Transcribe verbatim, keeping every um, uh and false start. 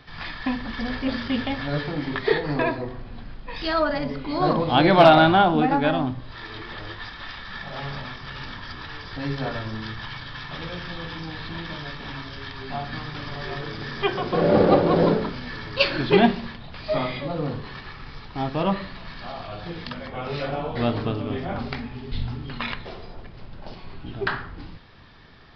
क्या हो रहा है इसको? आगे बढ़ाना है ना, वही तो कह रहा हूँ। सही जा रहा है। किसमें? हाँ करो। बस बस बस।